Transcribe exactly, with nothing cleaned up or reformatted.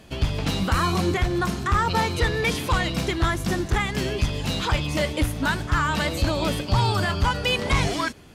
Warum denn noch arbeiten? Ich folge dem neuesten Trend. Heute ist man arbeitslos oder prominent.